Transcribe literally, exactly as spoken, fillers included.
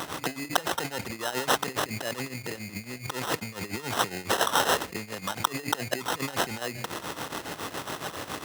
medidas como privadas presentaron emprendimientos novedosos en el marco del concurso nacional